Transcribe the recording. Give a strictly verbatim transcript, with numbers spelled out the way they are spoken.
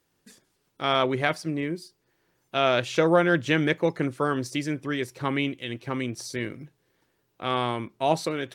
uh, we have some news. Uh, showrunner Jim Mickle confirms season three is coming and coming soon. Um, also in a